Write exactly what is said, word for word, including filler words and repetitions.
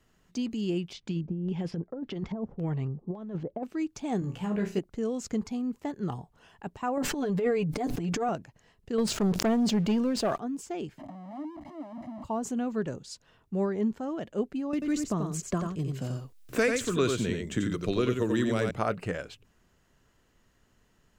D B H D D has an urgent health warning. One of every ten counterfeit pills contain fentanyl, a powerful and very deadly drug. Pills from friends or dealers are unsafe. Cause an overdose. More info at opioid response dot info. Thanks for listening to the Political Rewind podcast.